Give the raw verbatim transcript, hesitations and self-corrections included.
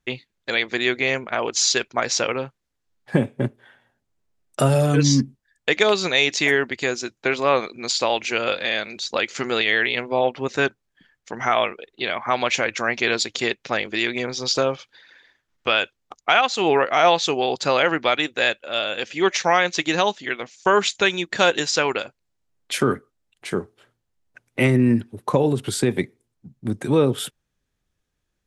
in a video game, I would sip my soda. This Um, it goes in A tier because it, there's a lot of nostalgia and like familiarity involved with it from how, you know, how much I drank it as a kid playing video games and stuff. But I also will I also will tell everybody that uh, if you're trying to get healthier, the first thing you cut is soda. true, true. And with cola specific, with well,